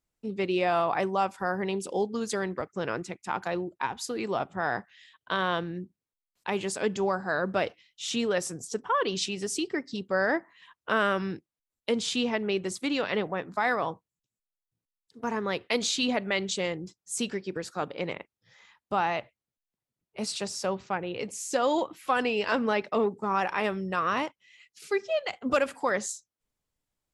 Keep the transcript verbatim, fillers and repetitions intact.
video. I love her. Her name's Old Loser in Brooklyn on TikTok. I absolutely love her. Um, I just adore her, but she listens to Potty. She's a secret keeper. Um, and she had made this video and it went viral, but I'm like, and she had mentioned Secret Keepers Club in it, but it's just so funny. It's so funny. I'm like, oh God, I am not freaking, but of course